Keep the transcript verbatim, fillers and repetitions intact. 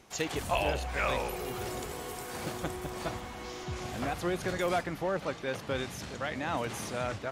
take it. Oh, no. And that's where it's going to go back and forth like this, but it's right now it's uh,